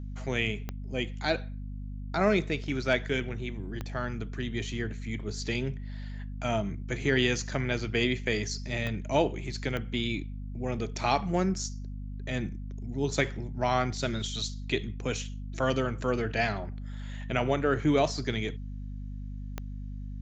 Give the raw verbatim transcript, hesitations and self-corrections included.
definitely like I. I don't even think he was that good when he returned the previous year to feud with Sting. Um, but here he is coming as a babyface, and oh, he's gonna be one of the top ones. And it looks like Ron Simmons just getting pushed further and further down. And I wonder who else is gonna get